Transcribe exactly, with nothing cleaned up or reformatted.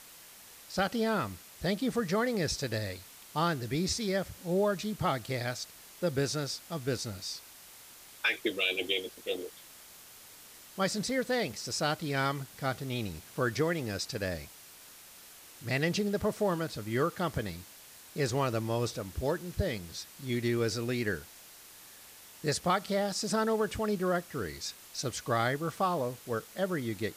Satyam, thank you for joining us today on the B C F O R G podcast, The Business of Business. Thank you, Brian. Again, it's a privilege. My sincere thanks to Satyam Kantanini for joining us today. Managing the performance of your company is one of the most important things you do as a leader. This podcast is on over twenty directories. Subscribe or follow wherever you get